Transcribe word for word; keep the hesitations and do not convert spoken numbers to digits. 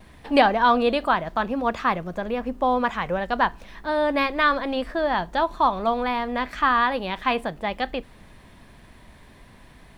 เดี๋ยวเดี๋ยวเอางี้ดีกว่าเดี๋ยวตอนที่โมดถ่ายเดี๋ยวโมจะเรียกพี่โป้มาถ่ายด้วยแล้วก็แบบเออแนะนำอันนี้คือแบบเจ้าของโรงแรมนะคะอะไรเงี้ยใครสนใจก็ติด